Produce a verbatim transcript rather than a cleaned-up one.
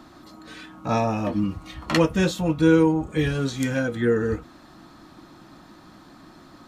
Um, what this will do is you have your